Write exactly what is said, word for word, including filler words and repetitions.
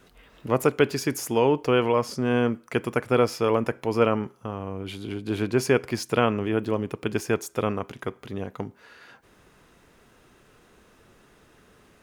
dvadsaťpäť tisíc slov, to je vlastne, keď to tak teraz len tak pozerám, že, že, že desiatky strán, vyhodilo mi to päťdesiat strán napríklad pri nejakom